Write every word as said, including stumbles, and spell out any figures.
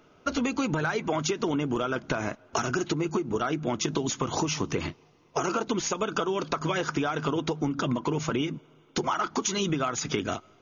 अगर तुम्हें कोई भलाई पहुंचे तो उन्हें बुरा लगता है, और अगर तुम्हें कोई बुराई पहुंचे तो उस पर खुश होते हैं। और अगर तुम सब्र करो और तकवा इख्तियार करो तो उनका मकरो फरेब तुम्हारा कुछ नहीं बिगाड़ सकेगा।